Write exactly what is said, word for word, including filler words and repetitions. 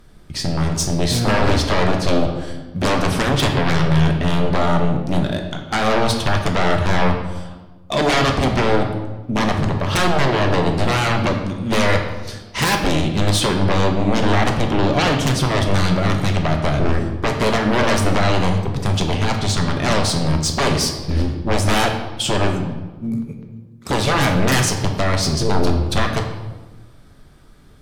weeks and months, and we slowly started to build a friendship around that. And um, you know, I always talk about how a lot of people want to put it behind them or they deny, but they're happy in a certain way. We meet a lot of people who, oh, you can't see what's mine, but I don't think about that. Right. But they don't realize the value they could potentially have to someone else in that space. Mm-hmm. Was that sort of, because you have massive catharsis, mm-hmm. to talk